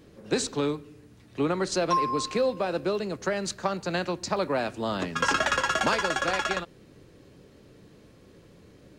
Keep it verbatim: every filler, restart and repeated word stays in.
This clue, clue number seven, it was killed by the building of transcontinental telegraph lines. Michael's back in.